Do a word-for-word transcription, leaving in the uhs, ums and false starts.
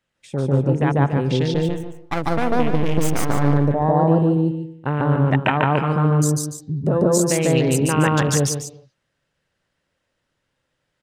sure that these applications are friendly based on the quality, um, the outcomes, those things, not just